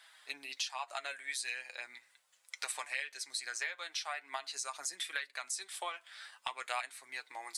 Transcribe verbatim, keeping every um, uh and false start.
in die Chartanalyse ähm, davon hält, das muss jeder selber entscheiden. Manche Sachen sind vielleicht ganz sinnvoll, aber da informiert man uns